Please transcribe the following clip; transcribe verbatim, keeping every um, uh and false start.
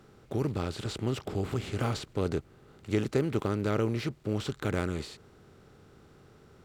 کوٚر بازرس منٛز خوف و ہراس پٲدٕ ییٚلہ تٔمۍ دکاندارو نش پونسہٕ کڑان ٲسۍ۔